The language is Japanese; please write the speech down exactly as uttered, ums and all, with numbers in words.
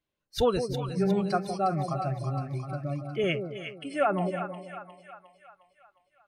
そうですね。読み立つ団の方に学んでいただいて、記事はあの、